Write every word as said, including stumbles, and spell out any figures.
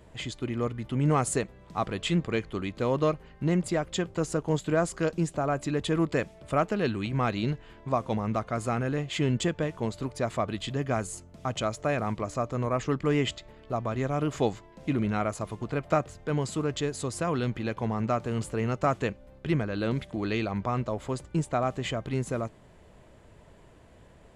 șisturilor bituminoase. Apreciind proiectul lui Teodor, nemții acceptă să construiască instalațiile cerute. Fratele lui, Marin, va comanda cazanele și începe construcția fabricii de gaz. Aceasta era amplasată în orașul Ploiești, la bariera Râfov. Iluminarea s-a făcut treptat, pe măsură ce soseau lămpile comandate în străinătate. Primele lămpi cu ulei lampant au fost instalate și aprinse la